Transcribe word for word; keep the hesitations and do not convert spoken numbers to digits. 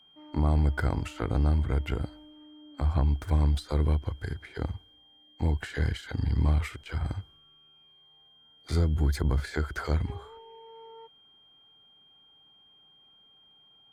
मामकं शरणं व्रज अहं त्वां सर्वपापेभ्यो мокшайшами ма шучха. Забудь обо всех дхармах.